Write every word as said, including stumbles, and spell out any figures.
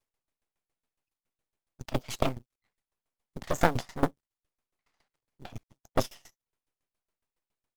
Okay, verstehe. Interessant, ja. Ich